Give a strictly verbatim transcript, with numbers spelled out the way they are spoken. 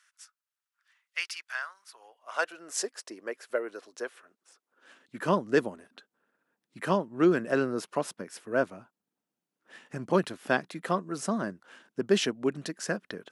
Eighty pounds or one hundred and sixty makes very little difference. You can't live on it. You can't ruin Eleanor's prospects forever. In point of fact, you can't resign. The bishop wouldn't accept it.